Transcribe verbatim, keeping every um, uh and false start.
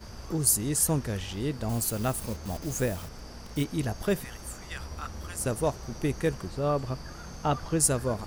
osé s'engager dans un affrontement ouvert et il a préféré fuir après avoir coupé quelques arbres, après avoir